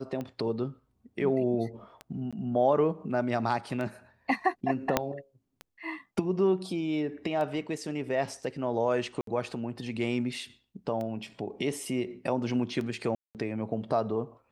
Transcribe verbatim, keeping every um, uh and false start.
o tempo todo. Eu Entendi. moro na minha máquina, então tudo que tem a ver com esse universo tecnológico, eu gosto muito de games. Então, tipo, esse é um dos motivos que eu tenho meu computador.